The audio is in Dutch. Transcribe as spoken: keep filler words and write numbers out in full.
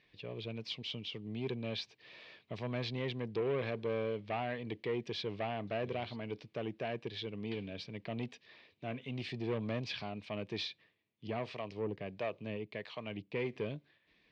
Weet je wel? We zijn net soms een soort mierennest waarvan mensen niet eens meer doorhebben waar in de keten ze waar aan bijdragen, maar in de totaliteit er is er een mierennest. En ik kan niet naar een individueel mens gaan van het is jouw verantwoordelijkheid dat. Nee, ik kijk gewoon naar die keten